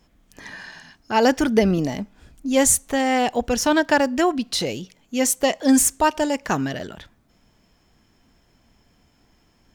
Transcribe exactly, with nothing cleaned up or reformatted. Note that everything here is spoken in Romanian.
Alături de mine este o persoană care de obicei este în spatele camerelor.